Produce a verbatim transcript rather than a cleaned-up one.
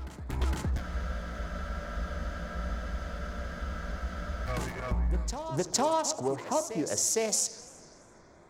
The task will help you assess